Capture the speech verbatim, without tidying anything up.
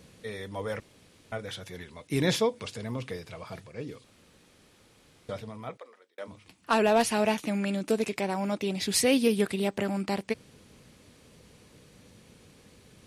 eh, mover de asociacionismo. Y en eso, pues tenemos que trabajar por ello. Si lo hacemos mal, pues nos retiramos. Hablabas ahora hace un minuto de que cada uno tiene su sello y yo quería preguntarte